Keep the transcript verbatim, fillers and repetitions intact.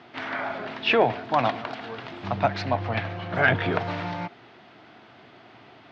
Sure, why not? I'll pack some up for you. Thank you.